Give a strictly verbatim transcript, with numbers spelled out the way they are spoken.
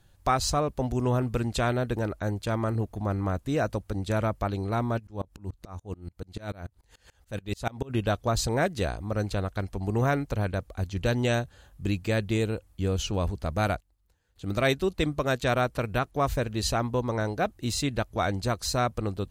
pasal pembunuhan berencana dengan ancaman hukuman mati atau penjara paling lama dua puluh tahun penjara. Ferdy Sambo didakwa sengaja merencanakan pembunuhan terhadap ajudannya Brigadir Yosua Huta Barat. Sementara itu, tim pengacara terdakwa Ferdy Sambo menganggap isi dakwaan jaksa penuntut